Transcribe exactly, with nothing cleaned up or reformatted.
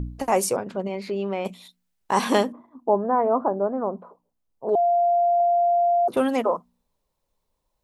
太喜欢春天，是因为，啊，我们那儿有很多那种兔就是那种